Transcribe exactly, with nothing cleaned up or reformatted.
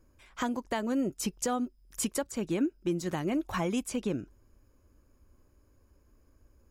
한국당은 직접, 직접 책임, 민주당은 관리 책임.